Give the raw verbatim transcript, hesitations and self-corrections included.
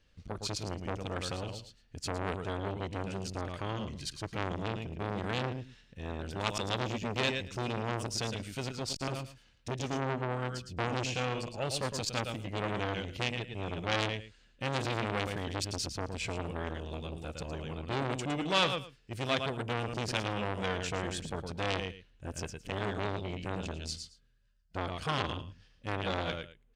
Import system, we built it ourselves. It's over at logo dungeons dot com. You just click on the link and boom, you're in. And there's lots of levels you can get, including ones that send you physical stuff, digital rewards, bonus shows, all sorts of stuff that you get over there and you can't get any other way. And there's even a way for you just to support the show at a very low level if that's all you want to do, which we would love. If you like what we're doing, please head on over there and show your support today. That's at logo dungeons dot com. And uh,